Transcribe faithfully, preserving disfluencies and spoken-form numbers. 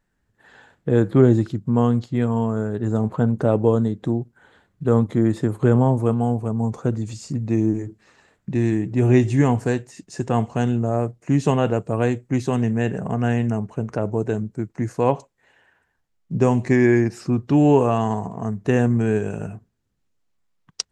euh, tous les équipements qui ont euh, des empreintes carbone et tout. Donc, euh, c'est vraiment, vraiment, vraiment très difficile de, de, de réduire en fait cette empreinte-là. Plus on a d'appareils, plus on émet, on a une empreinte carbone un peu plus forte. Donc, euh, surtout en, en termes euh,